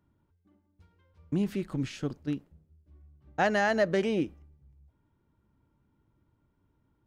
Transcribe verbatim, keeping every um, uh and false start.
مين فيكم الشرطي؟ انا انا بريء.